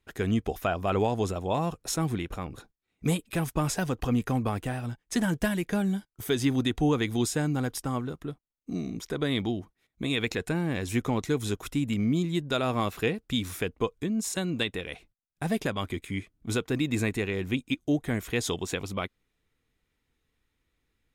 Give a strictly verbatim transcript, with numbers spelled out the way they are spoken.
reconnu pour faire valoir vos avoirs sans vous les prendre. Mais quand vous pensez à votre premier compte bancaire, tu sais, dans le temps à l'école, là, vous faisiez vos dépôts avec vos scènes dans la petite enveloppe. Là. Hum, c'était bien beau. Mais avec le temps, ce vieux compte-là vous a coûté des milliers de dollars en frais, puis vous ne faites pas une scène d'intérêt. Avec la Banque Q, vous obtenez des intérêts élevés et aucun frais sur vos services bancaires.